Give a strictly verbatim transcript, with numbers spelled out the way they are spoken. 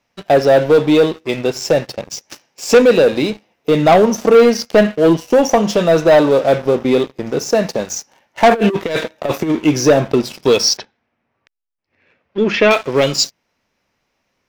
as adverbial in the sentence. Similarly, a noun phrase can also function as the adverbial in the sentence. Have a look at a few examples first. Usha runs